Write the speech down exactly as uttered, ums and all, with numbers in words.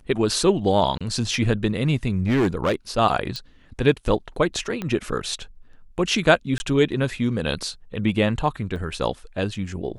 It was so long since she had been anything near the right size that it felt quite strange at first, but she got used to it in a few minutes and began talking to herself as usual.